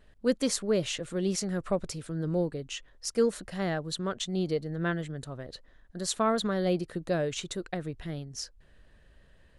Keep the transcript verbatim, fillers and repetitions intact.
With this wish of releasing her property from the mortgage, skillful care was much needed in the management of it, and as far as my lady could go, she took every pains.